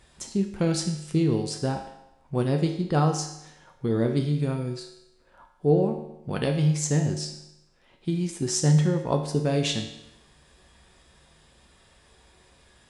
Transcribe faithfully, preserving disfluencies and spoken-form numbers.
The person feels that whatever he does, wherever he goes, or whatever he says, he is the center of observation.